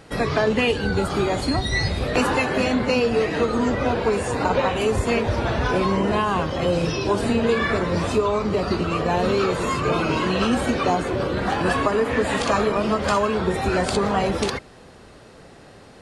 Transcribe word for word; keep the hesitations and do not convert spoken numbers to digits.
Estatal de investigación. Este agente y otro grupo pues aparece en una eh, posible intervención de actividades eh, ilícitas, los cuales pues está llevando a cabo la investigación la F.